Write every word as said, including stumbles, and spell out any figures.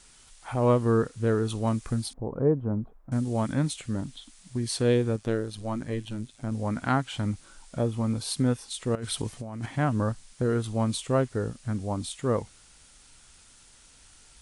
However, there is one principal agent and one instrument. We say that there is one agent and one action, as when the smith strikes with one hammer, there is one striker and one stroke.